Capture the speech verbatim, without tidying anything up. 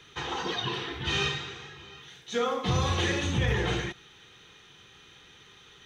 Jump up and down.